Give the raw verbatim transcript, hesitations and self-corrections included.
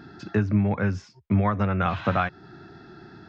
is more is more than enough that I